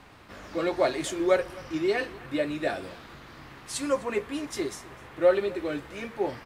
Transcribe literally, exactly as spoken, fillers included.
Con lo cual es un lugar ideal de anidado. Si uno pone pinches, probablemente con el tiempo